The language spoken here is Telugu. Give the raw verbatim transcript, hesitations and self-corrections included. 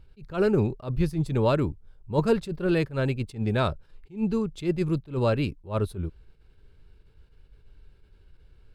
ఈ కళను అభ్యసించినవారు మొఘల్ చిత్రలేఖనానికి చెందిన హిందూ చేతివృత్తులవారి వారసులు.